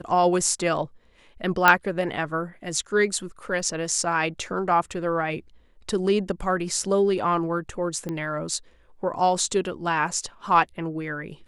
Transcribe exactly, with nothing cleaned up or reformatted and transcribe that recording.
All was still, and blacker than ever, as Griggs with Chris at his side turned off to the right to lead the party slowly onward towards the Narrows, where all stood at last, hot and weary.